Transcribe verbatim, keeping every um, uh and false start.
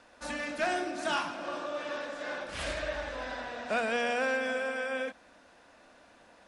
تمسح